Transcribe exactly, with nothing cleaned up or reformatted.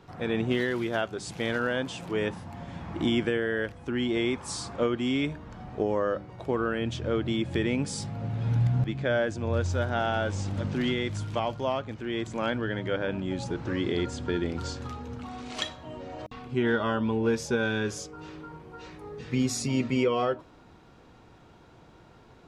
And in here we have the spanner wrench with either three eighths O D or quarter inch O D fittings. Because Melissa has a three eighths valve block and three eighths line, we're gonna go ahead and use the three eighths fittings. Here are Melissa's B C B R